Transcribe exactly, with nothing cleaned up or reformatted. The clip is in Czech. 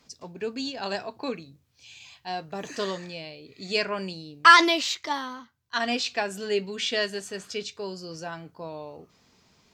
období, ale okolí. Bartoloměj, Jeroným. Aneška. Aneška z Libuše se sestřičkou Zuzankou.